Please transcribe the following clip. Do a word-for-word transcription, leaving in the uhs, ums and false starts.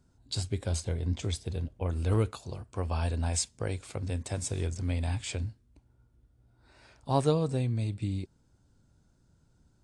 just because they're interested in or lyrical or provide a nice break from the intensity of the main action. Although they may be